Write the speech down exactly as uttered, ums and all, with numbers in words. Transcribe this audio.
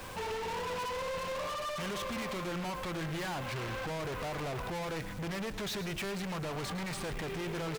Nello spirito del motto del viaggio, il cuore parla al cuore, Benedetto sedicesimo da Westminster Cathedral